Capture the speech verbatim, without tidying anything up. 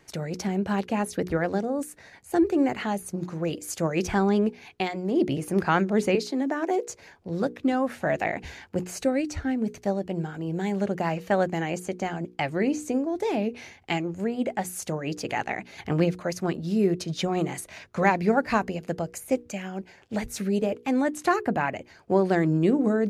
Storytime podcast with your littles, something that has some great storytelling and maybe some conversation about it? Look no further. With Storytime with Philip and Mommy, my little guy Philip and I sit down every single day and read a story together. And we, of course, want you to join us. Grab your copy of the book, sit down, let's read it, and let's talk about it. We'll learn new words